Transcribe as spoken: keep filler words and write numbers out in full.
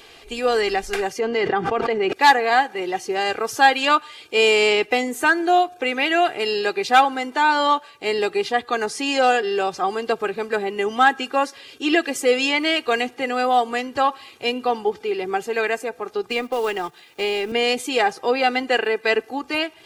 de la Asociación de Transportes de Carga de la ciudad de Rosario, eh, pensando primero en lo que ya ha aumentado, en lo que ya es conocido, los aumentos, por ejemplo, en neumáticos y lo que se viene con este nuevo aumento en combustibles. Marcelo, gracias por tu tiempo. Bueno, eh, me decías, obviamente repercute